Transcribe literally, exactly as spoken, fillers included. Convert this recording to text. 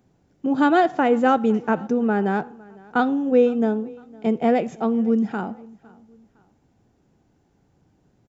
Muhamad Faisal Bin Abdul Manap, Ang Wei Neng, and Alex Ong Boon Hau.